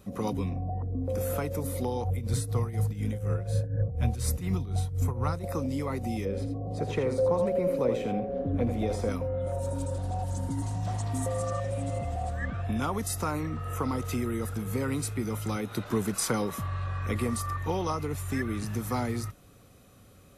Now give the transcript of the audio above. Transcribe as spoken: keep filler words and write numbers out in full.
problem, the fatal flaw in the story of the universe, and the stimulus for radical new ideas such as cosmic inflation and V S L. Now it's time for my theory of the varying speed of light to prove itself against all other theories devised